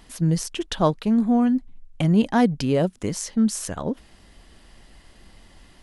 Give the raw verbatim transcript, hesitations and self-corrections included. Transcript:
Has Mister Tulkinghorn any idea of this himself?